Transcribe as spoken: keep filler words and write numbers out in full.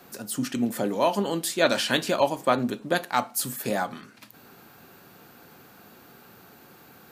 an Zustimmung verloren und ja, das scheint hier auch auf Baden-Württemberg abzufärben.